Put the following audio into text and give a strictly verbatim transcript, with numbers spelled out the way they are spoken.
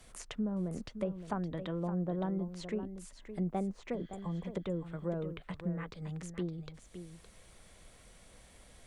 next moment they thundered along the London streets and then straight onto the Dover Road at maddening speed.